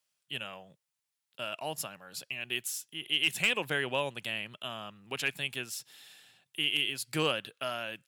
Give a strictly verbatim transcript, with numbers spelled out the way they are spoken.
you know, uh, Alzheimer's, and it's it's handled very well in the game, um, which I think is is good. Uh,